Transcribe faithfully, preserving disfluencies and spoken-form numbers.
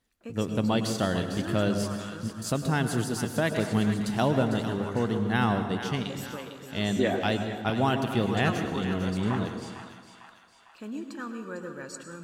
The, the mic started because sometimes there's this effect, like when you tell them that you're recording now, they change. And yeah. I, I want it to feel natural, you know what I mean? Like, can you tell me where the restroom